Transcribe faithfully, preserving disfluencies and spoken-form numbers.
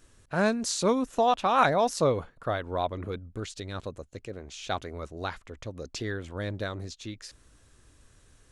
"And so thought I also," cried Robin Hood, bursting out of the thicket and shouting with laughter till the tears ran down his cheeks.